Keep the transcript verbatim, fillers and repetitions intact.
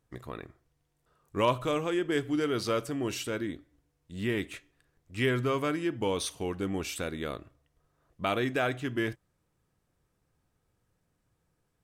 میکنیم. راهکارهای بهبود رضایت مشتری. یک، گردآوری بازخورد مشتریان. برای درک بهتر